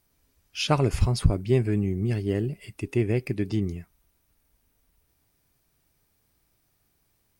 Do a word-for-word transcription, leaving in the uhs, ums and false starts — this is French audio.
Charles-François Bienvenu Myriel était évêque de Digne.